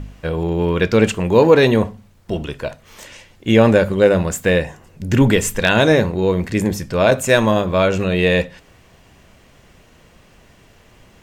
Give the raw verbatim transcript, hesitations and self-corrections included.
u retoričkom govorenju publika. I onda ako gledamo s te druge strane u ovim kriznim situacijama, važno je